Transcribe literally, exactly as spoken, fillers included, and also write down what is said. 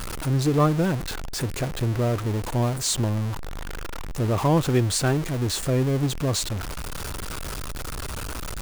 "And is it like that?" said Captain Blood with a quiet smile, though the heart of him sank at this failure of his bluster.